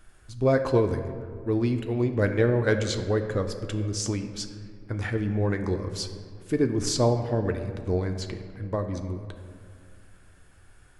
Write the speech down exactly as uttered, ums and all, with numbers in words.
His black clothing, relieved only by narrow edges of white cuffs between the sleeves, and the heavy morning gloves, fitted with solemn harmony into the landscape and Bobby's mood.